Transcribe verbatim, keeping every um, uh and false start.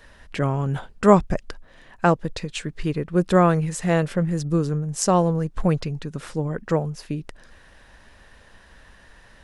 "John, drop it," Alpatich repeated, withdrawing his hand from his bosom and solemnly pointing to the floor at Dron's feet.